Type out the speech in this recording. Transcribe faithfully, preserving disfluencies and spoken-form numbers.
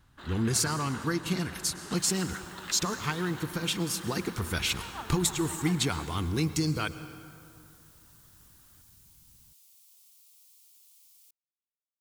You'll miss out on great candidates like Sandra. Start hiring professionals like a professional. Post your free job on LinkedIn dot com.